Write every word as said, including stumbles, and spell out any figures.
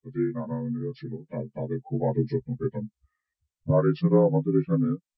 যে নারায়ণীরা ছিল তাদের খুব আদর যত্ন পেতাম। আর এছাড়া আমাদের এখানে